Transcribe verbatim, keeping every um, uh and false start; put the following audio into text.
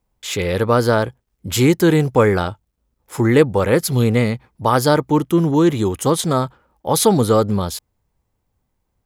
Share बाजार जे तरेन पडला, फुडले बरेच म्हयने बाजार परतून वयर येवचोच ना असो म्हजो अदमास.